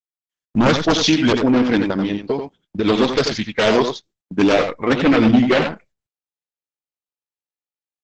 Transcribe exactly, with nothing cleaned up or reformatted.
No es posible un enfrentamiento de los dos clasificados de la Regional Liga